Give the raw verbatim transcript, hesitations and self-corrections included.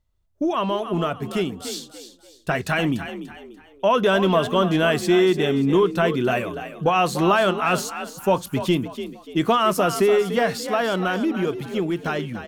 Who among una pikins tie tie me? All the animals can't deny say them no tie the lion. But as lion ask fox pikin, he can't answer say, yes, lion, na me be your pikin we tie you.